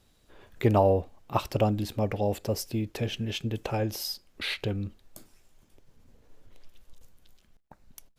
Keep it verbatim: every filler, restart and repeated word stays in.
Genau, achte dann diesmal drauf, dass die technischen Details stimmen.